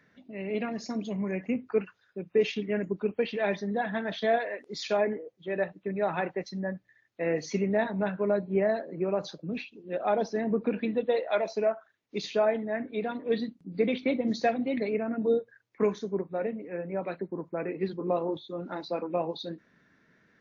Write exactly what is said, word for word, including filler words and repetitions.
İran İslam Cumhuriyeti qırx beş il, yəni bu qırx beş il ərzində həmişə İsrail dünya xəritəsindən e, silinə, məhv ola deyə yola çıxmış. E, ara sıra yəni bu qırx ildə də ara sıra İsraillə İran özü dedik deyil də, müstəqil deyil də İranın bu proksi qrupları, e, niyabətli qrupları, Hizbullah olsun, Ansarullah olsun,